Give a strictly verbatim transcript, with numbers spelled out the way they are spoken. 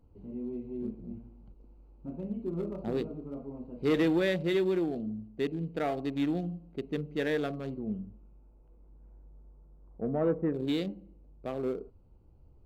Herewe herewe ruang, tedun trau de birung, que tempiere la maïdung. Au mois de février, par le